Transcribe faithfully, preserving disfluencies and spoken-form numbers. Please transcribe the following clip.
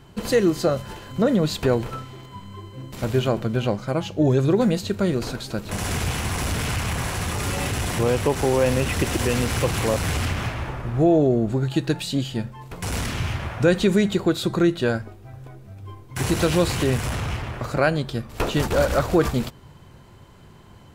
Целился, но не успел. Побежал, побежал, хорошо. О, я в другом месте появился, кстати. Твоя топовая нычка тебя не спасла. Воу, вы какие-то психи. Дайте выйти хоть с укрытия. Какие-то жесткие охранники, чи... а, охотники.